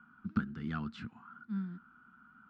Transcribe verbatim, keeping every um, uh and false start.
本的要求啊。嗯，